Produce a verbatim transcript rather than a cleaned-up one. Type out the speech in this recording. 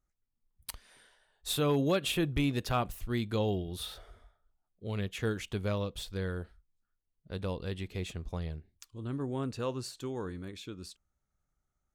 So what should be the top three goals when a church develops their adult education plan? Well, number one, tell the story. Make sure the